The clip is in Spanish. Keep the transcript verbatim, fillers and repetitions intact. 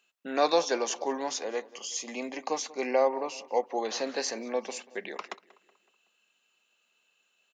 Nodos de los culmos erectos, cilíndricos, glabros o pubescentes en el nodo superior.